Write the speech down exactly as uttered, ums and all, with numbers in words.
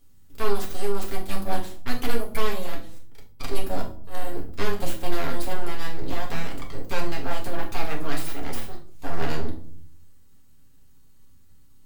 tuommoista semmoista, että joku on, vaikka niinku Kaija niinku ähm, artistina on semmoinen, jota tänne voi tulla kerran vuodessa tuommoinen